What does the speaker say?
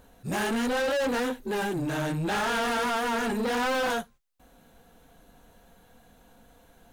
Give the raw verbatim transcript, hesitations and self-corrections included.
Na na na na na na na na.